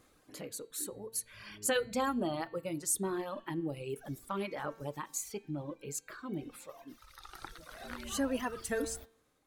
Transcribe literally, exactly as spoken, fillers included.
It takes all sorts. So down there, we're going to smile and wave and find out where that signal is coming from. Shall we have a toast?